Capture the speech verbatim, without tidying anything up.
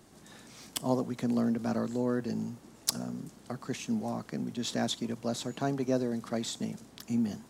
all that we can learn about our Lord and um, our Christian walk. And we just ask you to bless our time together in Christ's name. Amen.